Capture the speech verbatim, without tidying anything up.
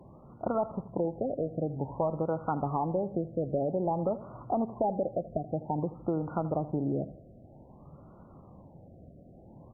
Er werd gesproken over het bevorderen van de handel tussen beide landen en het verder opzetten van de steun van Brazilië.